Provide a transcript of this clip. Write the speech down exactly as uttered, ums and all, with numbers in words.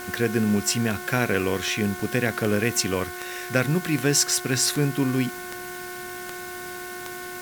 Cred în mulțimea carelor și în puterea călăreților, dar nu privesc spre Sfântul lui